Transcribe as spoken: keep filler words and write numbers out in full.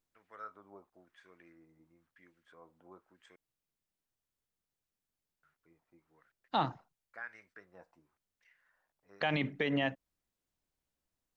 Ho portato due cuccioli in più, ho due cuccioli, quindi figurati. Ah, Cani impegnativi. cani E impegnativi.